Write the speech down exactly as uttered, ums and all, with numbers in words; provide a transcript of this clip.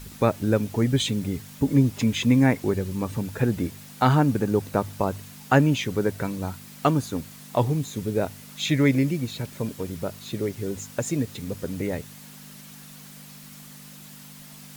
pa lam koibashingi pukning chingshningai oiraba mafam kharadi ahanbada Loktak Pat, ani subada Kangla amasung ahum subada Shiroi Lili gi shatfam oiriba Shiroi Hills asina chingba panba yai.